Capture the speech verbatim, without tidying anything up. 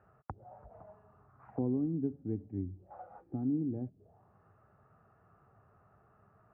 Following this victory, Sunny left